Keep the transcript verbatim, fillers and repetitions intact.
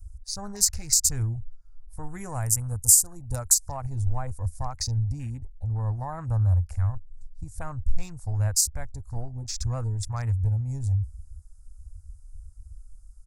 So in this case too, for realizing that the silly ducks thought his wife a fox indeed, and were alarmed on that account, he found painful that spectacle which to others might have been amusing.